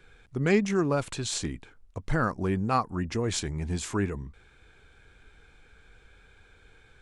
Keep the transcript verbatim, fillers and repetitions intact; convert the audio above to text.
The Major left his seat, apparently not rejoicing in his freedom.